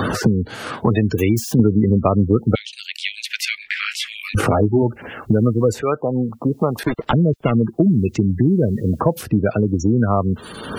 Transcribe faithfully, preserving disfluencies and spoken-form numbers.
und in Dresden sowie in den baden-württembergischen Regierungsbezirken Karlsruhe und Freiburg. Und wenn man sowas hört, dann geht man natürlich anders damit um, mit den Bildern im Kopf, die wir alle gesehen haben,